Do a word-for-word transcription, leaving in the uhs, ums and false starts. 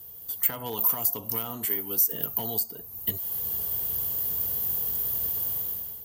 travel across the boundary was almost in